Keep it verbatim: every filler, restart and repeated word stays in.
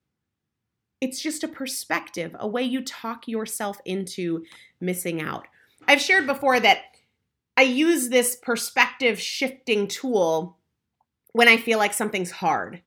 It's just a perspective, a way you talk yourself into missing out. I've shared before that I use this perspective shifting tool when I feel like something's hard.